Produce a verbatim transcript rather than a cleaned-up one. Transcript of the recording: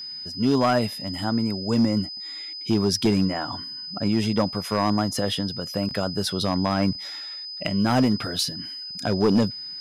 his new life and how many women he was getting now. I usually don't prefer online sessions, but thank God this was online and not in person. I wouldn't have